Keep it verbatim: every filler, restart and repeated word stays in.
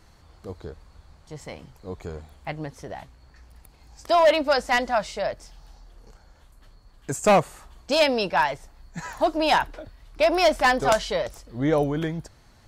Okay. Just saying. Okay. Admits to that. Still waiting for a Santos shirt. It's tough. D M me, guys. Hook me up. Get me a Santos shirt. We are willing to